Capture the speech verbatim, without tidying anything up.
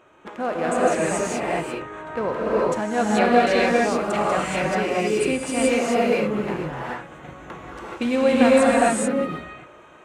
여섯 시까지 또 저녁 여덟 시에서 자정까지 세 차례 운행됩니다. 비오의 방송은